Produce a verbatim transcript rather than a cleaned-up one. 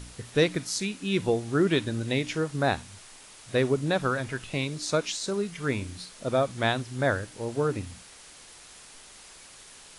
If they could see evil rooted in the nature of man, they would never entertain such silly dreams about man's merit or worthiness.